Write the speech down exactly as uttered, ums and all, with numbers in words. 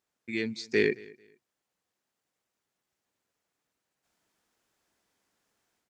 Games थे।